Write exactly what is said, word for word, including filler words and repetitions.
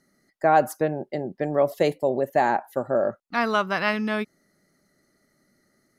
God's been in, been real faithful with that for her. I love that. I know